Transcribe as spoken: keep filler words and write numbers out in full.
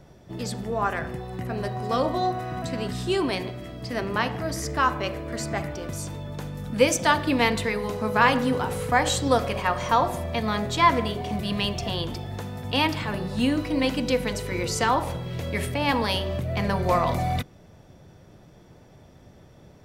is water, from the global to the human to the microscopic perspectives. This documentary will provide you a fresh look at how health and longevity can be maintained, and how you can make a difference for yourself, your family, and the world.